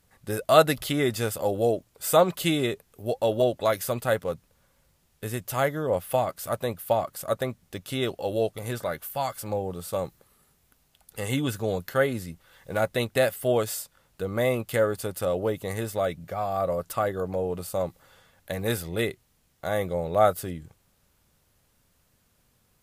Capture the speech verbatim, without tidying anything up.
The other kid just awoke. Some kid w awoke like some type of, is it tiger or fox? I think fox. I think the kid awoke in his like fox mode or something. And he was going crazy. And I think that forced the main character to awaken his like god or tiger mode or something. And it's lit. I ain't gonna lie to you.